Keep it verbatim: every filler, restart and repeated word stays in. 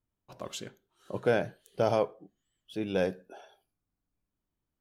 kohtauksia. Okei, tämähän silleen,